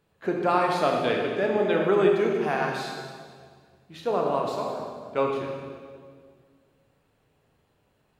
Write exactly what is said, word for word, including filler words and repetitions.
could die someday. But then when they really do pass, you still have a lot of sorrow, don't you?